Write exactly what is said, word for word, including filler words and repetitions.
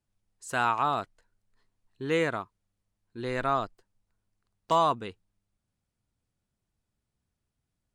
ساعات، ليرة، ليرات، طابة.